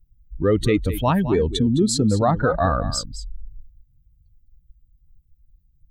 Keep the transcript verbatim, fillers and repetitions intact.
Rotate the flywheel to loosen the rocker arms.